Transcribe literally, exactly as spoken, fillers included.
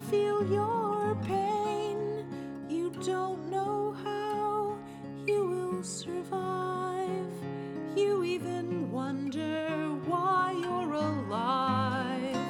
feel your pain. You don't know how you will survive. You even wonder why you're alive.